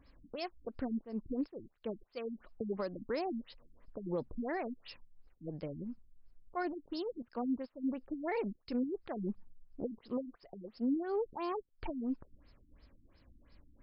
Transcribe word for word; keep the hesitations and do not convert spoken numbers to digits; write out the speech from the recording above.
If the prince and princess get safe over the bridge, they will perish, said they, for the king is going to send a carriage to meet them, which looks as new as paint.